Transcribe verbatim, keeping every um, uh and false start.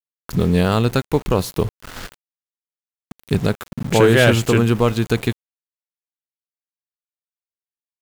no nie, ale tak po prostu. Jednak boję wiesz, się, że to czy... będzie bardziej takie